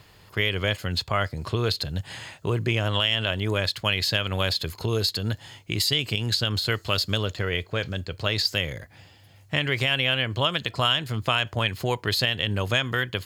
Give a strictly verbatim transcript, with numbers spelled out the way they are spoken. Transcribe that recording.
create a Veterans Park in Clewiston. It would be on land on U S twenty-seven west of Clewiston. He's seeking some surplus military equipment to place there. Hendry County unemployment declined from five point four percent in November to